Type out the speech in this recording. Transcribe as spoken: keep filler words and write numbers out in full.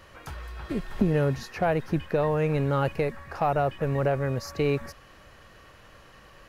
you know, just try to keep going and not get caught up in whatever mistakes.